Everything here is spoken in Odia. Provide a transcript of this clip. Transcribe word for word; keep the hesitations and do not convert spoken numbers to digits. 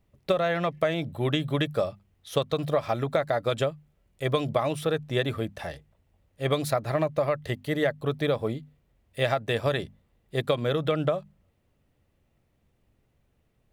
ଉତ୍ତରାୟଣ ପାଇଁ ଗୁଡ଼ିଗୁଡ଼ିକ ସ୍ୱତନ୍ତ୍ର ହାଲୁକା କାଗଜ ଏବଂ ବାଉଁଶରେ ତିଆରି ହୋଇଥାଏ ଏବଂ ସାଧାରଣତଃ ଠିକିରି ଆକୃତିର ହୋଇ ଏହା ଦେହରେ ଏକ ମେରୁଦଣ୍ଡ